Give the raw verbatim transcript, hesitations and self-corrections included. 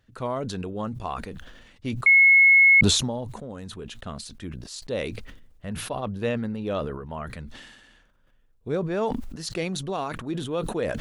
cards into one pocket, he the small coins which constituted the stake and fobbed them in the other, remarking, "Well, Bill, this game's blocked. We'd as well quit."